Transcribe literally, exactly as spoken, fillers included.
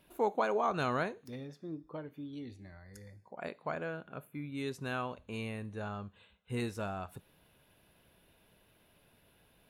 for quite a while now, right? Yeah, it's been quite a few years now. Yeah, quite quite a, a few years now, and um, his uh,